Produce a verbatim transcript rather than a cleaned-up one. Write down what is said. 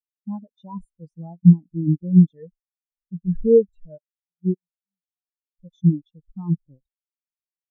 Now that Jasper's love might be in danger, it behooved her to use which nature prompted.